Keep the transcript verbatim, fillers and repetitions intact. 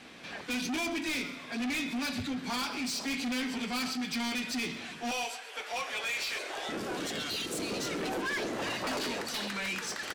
There's nobody in the main political parties speaking out for the vast majority of the population. What do you need to? You should be fine. Comrades.